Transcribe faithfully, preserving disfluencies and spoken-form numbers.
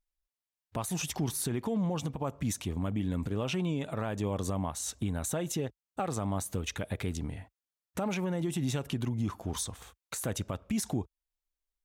Послушать курс целиком можно по подписке в мобильном приложении «Радио Арзамас» и на сайте арзамас точка академи. Там же вы найдете десятки других курсов. Кстати, подписку